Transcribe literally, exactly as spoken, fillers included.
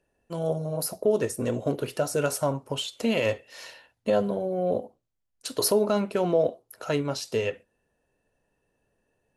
あの、そこをですね、もうほんとひたすら散歩して、で、あの、ちょっと双眼鏡も買いまして、